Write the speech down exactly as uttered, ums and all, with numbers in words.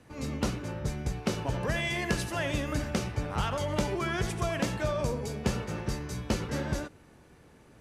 My brain is flaming, I don't know which way to go.